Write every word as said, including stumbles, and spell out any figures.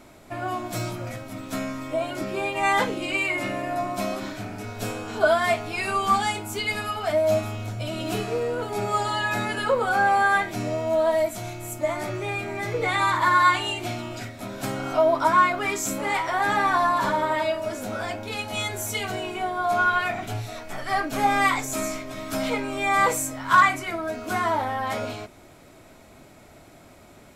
Thinking of you, what you would do if you were the one who was spending the night. Oh, I wish that I was looking into your the best, and yes, I do regret